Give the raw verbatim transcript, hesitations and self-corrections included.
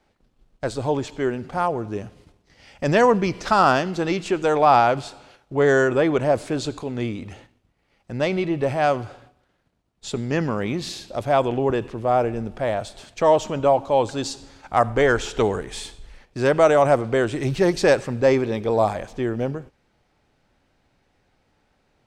as the Holy Spirit empowered them. And there would be times in each of their lives where they would have physical need. And they needed to have some memories of how the Lord had provided in the past. Charles Swindoll calls this our bear stories. He says everybody ought to have a bear. He takes that from David and Goliath. Do you remember?